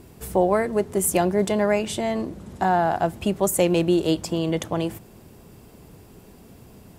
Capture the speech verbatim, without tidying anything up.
forward with this younger generation uh, of people, say maybe eighteen to twenty-four.